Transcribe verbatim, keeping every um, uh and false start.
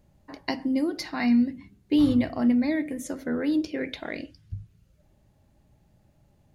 Had at no time been on American sovereign territory.